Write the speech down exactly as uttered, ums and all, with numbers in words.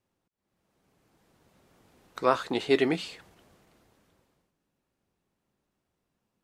Glacn, heyri mich?